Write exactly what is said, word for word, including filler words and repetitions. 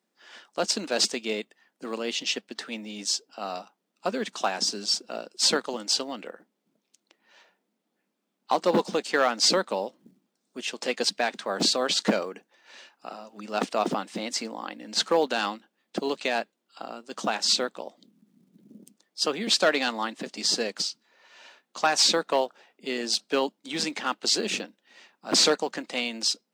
Let's investigate the relationship between these uh, other classes, uh, circle and cylinder. I'll double click here on circle, which will take us back to our source code. Uh, we left off on Fancy Line, and scroll down to look at uh, the class circle. So here, starting on line fifty-six, class circle is built using composition. A circle contains